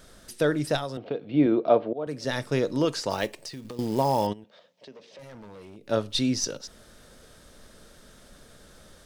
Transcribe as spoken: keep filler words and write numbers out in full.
thirty thousand foot view of what exactly it looks like to belong to the family of Jesus.